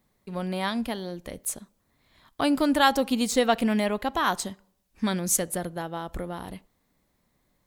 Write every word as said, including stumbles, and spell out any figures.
neanche all'altezza. Ho incontrato chi diceva che non ero capace, ma non si azzardava a provare.